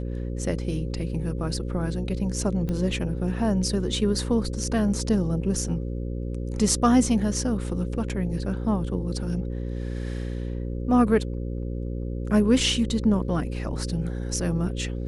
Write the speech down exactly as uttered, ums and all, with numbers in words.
said he, taking her by surprise and getting sudden possession of her hand so that she was forced to stand still and listen, despising herself for the fluttering at her heart all the time. "Margaret, I wish you did not like Helston so much,"